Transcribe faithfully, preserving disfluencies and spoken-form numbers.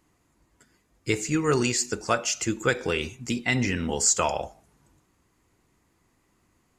If you release the clutch too quickly, the engine will stall.